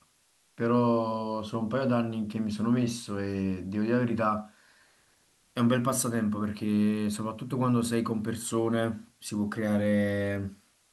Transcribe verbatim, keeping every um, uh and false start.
però sono un paio d'anni che mi sono messo e devo dire la verità, è un bel passatempo perché soprattutto quando sei con persone si può creare